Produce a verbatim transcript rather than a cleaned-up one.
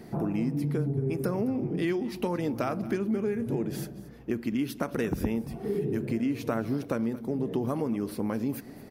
política, então eu estou orientado pelos meus eleitores. Eu queria estar presente, eu queria estar justamente com o doutor Ramonilson, mas infelizmente